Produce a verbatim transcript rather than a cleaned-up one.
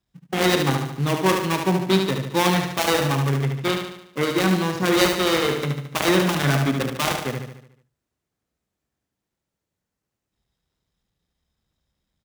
Spider-Man, no, por, no con Peter, con Spider-Man, porque es que ella no sabía que Spider-Man era Peter Parker.